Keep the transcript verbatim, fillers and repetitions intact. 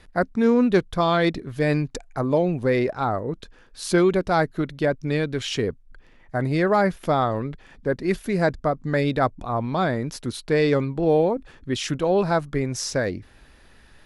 At noon the tide went a long way out, so that I could get near the ship, and here I found that if we had but made up our minds to stay on board, we should all have been safe.